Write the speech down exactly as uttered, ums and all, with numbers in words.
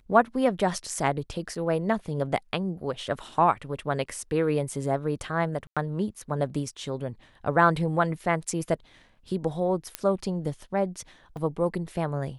What we have just said takes away nothing of the anguish of heart which one experiences every time that one meets one of these children, around whom one fancies that he beholds floating the threads of a broken family.